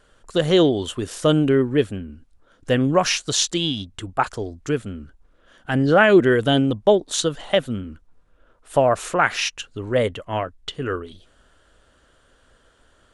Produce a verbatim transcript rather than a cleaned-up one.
the hills with thunder riven, then rushed the steed to battle driven, and louder than the bolts of heaven, far flashed the red artillery.